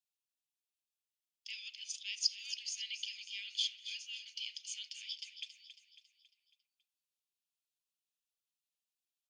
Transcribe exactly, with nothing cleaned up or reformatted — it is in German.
Der Ort ist reizvoll durch seine georgianischen Häuser und die interessante Architektur.